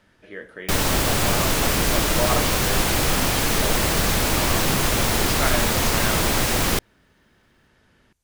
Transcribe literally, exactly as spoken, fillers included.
here at Crazy. Uh,